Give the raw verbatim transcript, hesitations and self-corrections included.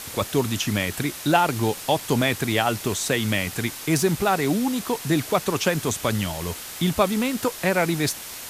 quattordici metri, largo otto metri, alto sei metri, esemplare unico del quattrocento spagnolo. Il pavimento era rivestito